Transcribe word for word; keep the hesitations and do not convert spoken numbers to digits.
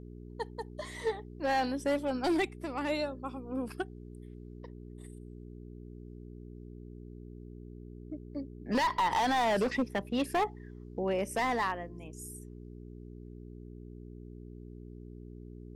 لا انا شايفه ان انا اجتماعيه ومحبوبه. لا انا روحي خفيفه وسهله على الناس.